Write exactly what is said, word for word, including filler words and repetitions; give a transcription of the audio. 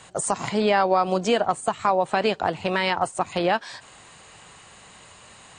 الصحية ومدير الصحة وفريق الحماية الصحية.